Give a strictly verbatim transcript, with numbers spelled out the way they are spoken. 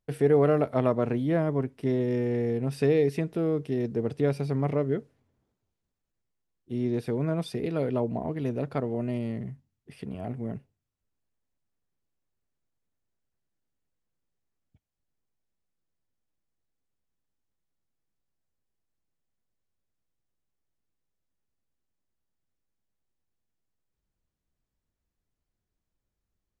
Prefiero igual a la, a la parrilla porque, no sé, siento que de partida se hacen más rápido. Y de segunda, no sé, la- el ahumado que le da el carbón es, es genial, weón.